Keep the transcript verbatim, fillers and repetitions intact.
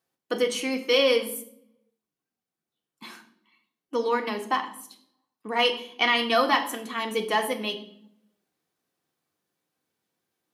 But the truth is, the Lord knows best, right? And I know that sometimes it doesn't make